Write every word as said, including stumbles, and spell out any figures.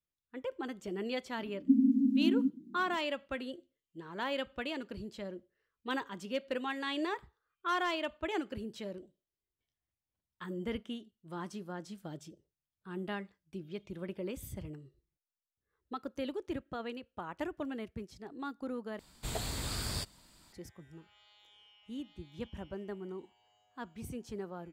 అంటే మన జనన్యాచార్యర్. వీరు ఆరాయిరప్పడి నాలాయిరప్పడి అనుగ్రహించారు. మన అజిగే పెరుమాళ్ నాయనార్ ఆరాయిరప్పడి అనుగ్రహించారు. అందరికీ వాజి వాజి వాజి ఆండాళ్ దివ్య తిరువడిகளே శరణం. మాకు తెలుగు తిరుప్పావైని పాట రూపంలో నేర్పించిన మా గురువు గారు చేసుకుంటున్నాం. ఈ దివ్య ప్రబంధమును అభ్యసించిన వారు